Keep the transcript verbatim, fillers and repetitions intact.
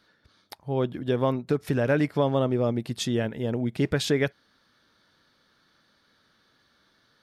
hogy ugye van többféle relik van, van, ami valami kicsi ilyen, ilyen új képességet